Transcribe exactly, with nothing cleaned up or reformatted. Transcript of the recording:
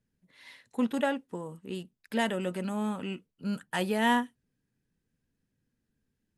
Cultural, po. Y claro, lo que no, l- n- allá